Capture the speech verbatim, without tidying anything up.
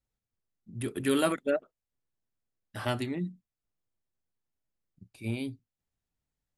Yo, yo la verdad, ajá, dime. Ok.